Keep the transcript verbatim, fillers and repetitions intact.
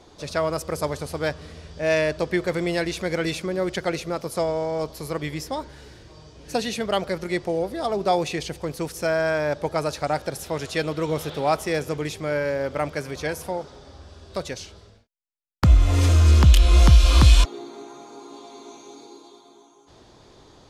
Chciała nas presować, to sobie e, tą piłkę wymienialiśmy, graliśmy nią i czekaliśmy na to, co, co zrobi Wisła. Straciliśmy bramkę w drugiej połowie, ale udało się jeszcze w końcówce pokazać charakter, stworzyć jedną, drugą sytuację, zdobyliśmy bramkę zwycięstwo. To cieszy.